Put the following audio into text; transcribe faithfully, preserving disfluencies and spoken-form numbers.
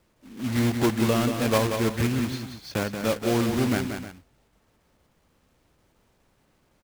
You could learn about your dreams, said the old woman.